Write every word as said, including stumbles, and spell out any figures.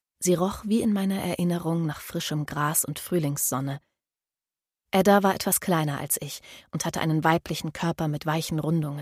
Sie roch wie in meiner Erinnerung nach frischem Gras und Frühlingssonne. Edda war etwas kleiner als ich und hatte einen weiblichen Körper mit weichen Rundungen.